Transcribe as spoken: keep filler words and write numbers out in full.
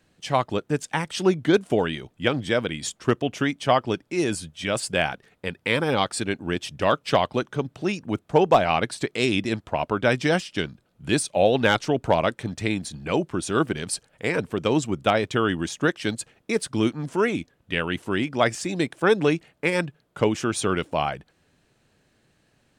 chocolate that's actually good for you. Youngevity's Triple Treat chocolate is just that, an antioxidant-rich dark chocolate complete with probiotics to aid in proper digestion. This all-natural product contains no preservatives, and for those with dietary restrictions, it's gluten-free, dairy-free, glycemic-friendly, and kosher certified.